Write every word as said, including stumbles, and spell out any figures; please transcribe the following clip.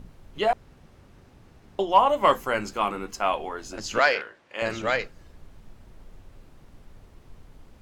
Yeah. A lot of our friends got into Tout Wars this That's year. Right. And That's right.